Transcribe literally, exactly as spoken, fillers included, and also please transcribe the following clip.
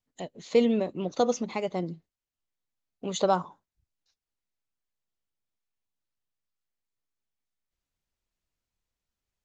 آه، فيلم مقتبس من حاجة تانية ومش تبعهم.